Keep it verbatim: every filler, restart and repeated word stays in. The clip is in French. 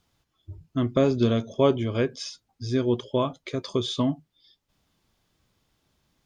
Impasse de la Croix du Retz, zéro trois, quatre cents